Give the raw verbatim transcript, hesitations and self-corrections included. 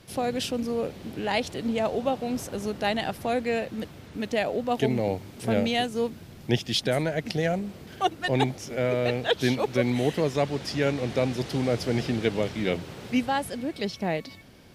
Folge schon so leicht in die Eroberungs-, also deine Erfolge mit, mit der Eroberung genau, von ja. mir so... Nicht die Sterne erklären und, und äh, den, den Motor sabotieren und dann so tun, als wenn ich ihn repariere. Wie war es in Wirklichkeit?